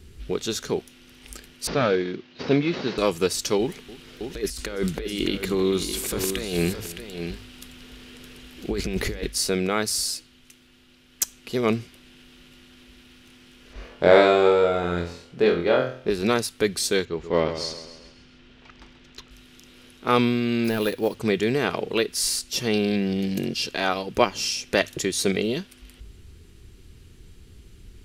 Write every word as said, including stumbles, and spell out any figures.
which is cool. So some uses of this tool. Let's go b equals fifteen. We can create some nice, come on, uh, there we go, there's a nice big circle for us. Um, now let, what can we do now? Let's change our brush back to some air.